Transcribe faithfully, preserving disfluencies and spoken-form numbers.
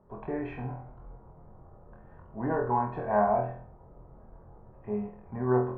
application, we are going to add a new rep